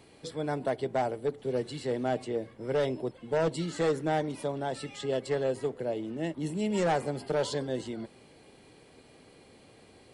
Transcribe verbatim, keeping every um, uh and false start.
Wyszły nam takie barwy, które dzisiaj macie w ręku, bo dzisiaj z nami są nasi przyjaciele z Ukrainy i z nimi razem straszymy zimę.